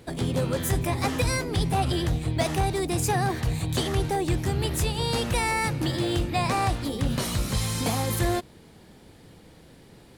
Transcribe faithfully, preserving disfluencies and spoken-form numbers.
色を使ってみたい。わかるでしょ君と行く道が未来。